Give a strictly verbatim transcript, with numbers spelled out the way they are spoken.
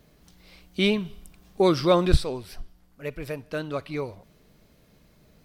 e o João de Souza, representando aqui o